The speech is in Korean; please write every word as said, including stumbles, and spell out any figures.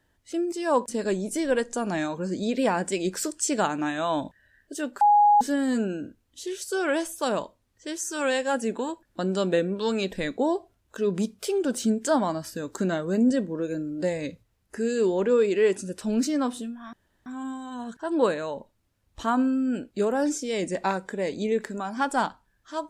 심지어 제가 이직을 했잖아요. 그래서 일이 아직 익숙치가 않아요. 그래서 그 무슨 실수를 했어요. 실수를 해가지고 완전 멘붕이 되고 그리고 미팅도 진짜 많았어요. 그날 왠지 모르겠는데 그 월요일을 진짜 정신없이 막 한 거예요. 밤 열한 시에 이제 아 그래 일 그만하자 하고